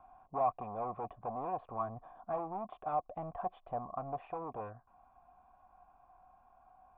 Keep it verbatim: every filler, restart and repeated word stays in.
Walking over to the nearest one, I reached up and touched him on the shoulder.